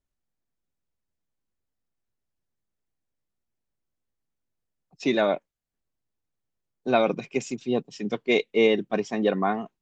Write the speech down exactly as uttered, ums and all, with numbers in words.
Sí, la, ver- la verdad es que sí, fíjate, siento que el Paris Saint-Germain